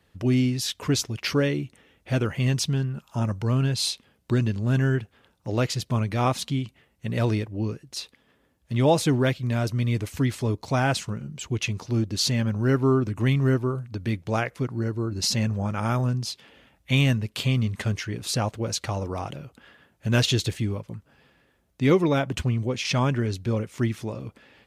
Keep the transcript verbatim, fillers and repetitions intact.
Buies, Chris Latre, Heather Hansman, Anna Bronis, Brendan Leonard, Alexis Bonagovsky, and Elliott Woods. And you'll also recognize many of the free flow classrooms, which include the Salmon River, the Green River, the Big Blackfoot River, the San Juan Islands, and the canyon country of southwest Colorado. And that's just a few of them. The overlap between what Chandra has built at Free Flow